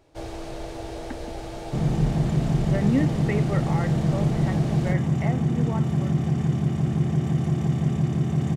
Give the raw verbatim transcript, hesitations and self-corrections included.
The newspaper article has covered everyone for